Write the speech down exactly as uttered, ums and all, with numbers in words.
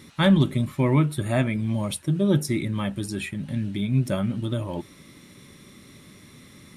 I'm looking forward to having more stability in my position and being done with the whole